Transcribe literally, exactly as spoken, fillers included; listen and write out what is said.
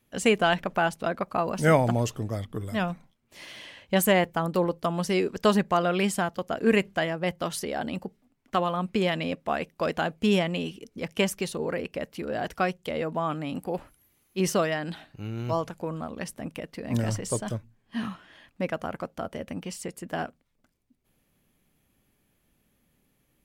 siitä on ehkä päästy aika kauas. Joo, mä uskon kanssa kyllä. Joo. Ja se, että on tullut tommosia tosi paljon lisää tota yrittäjävetosia niin kuin tavallaan pieniä paikkoja tai pieniä ja keskisuuria ketjuja, että kaikki ei ole vaan niin kuin isojen mm. valtakunnallisten ketjujen Joo, käsissä. Totta. Joo. Mikä tarkoittaa tietenkin sit sitä